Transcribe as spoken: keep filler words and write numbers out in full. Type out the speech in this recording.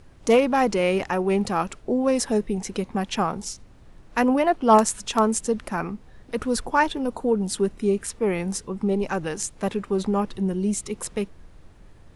Day by day I went out, always hoping to get my chance, and when at last the chance did come, it was quite in accordance with the experience of many others that it was not in the least expected.